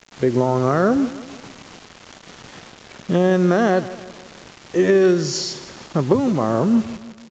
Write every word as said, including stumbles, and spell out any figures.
Big long arm. And that is a boom arm.